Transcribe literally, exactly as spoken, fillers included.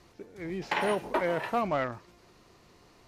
This help a hammer.